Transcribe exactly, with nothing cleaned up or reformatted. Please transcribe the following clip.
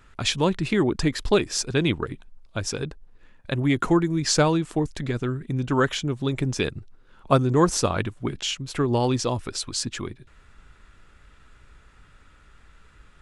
"I should like to hear what takes place, at any rate," I said, and we accordingly sallied forth together in the direction of Lincoln's Inn, on the north side of which Mister Lawley's office was situated.